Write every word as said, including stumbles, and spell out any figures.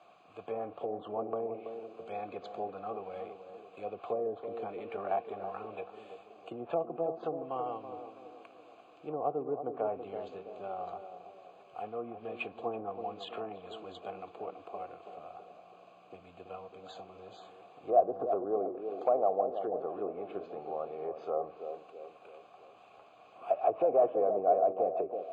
the band pulls one way, the band gets pulled another way. The other players can kind of interact in around it. Can you talk about some, um, you know, other rhythmic ideas that uh, I know you've mentioned playing on one string has, has been an important part of uh, maybe developing some of this? Yeah, this is a really, playing on one string is a really interesting one. It's, um, I, I think actually, I mean, I, I can't take